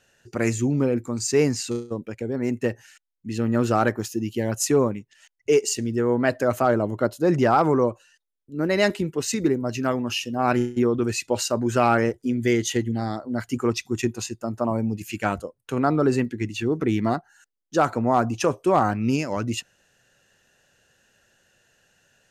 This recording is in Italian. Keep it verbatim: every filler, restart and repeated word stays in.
presumere il consenso, perché ovviamente bisogna usare queste dichiarazioni. E se mi devo mettere a fare l'avvocato del diavolo, non è neanche impossibile immaginare uno scenario dove si possa abusare invece di una, un articolo cinquecentosettantanove modificato. Tornando all'esempio che dicevo prima, Giacomo ha diciotto anni o ha diciotto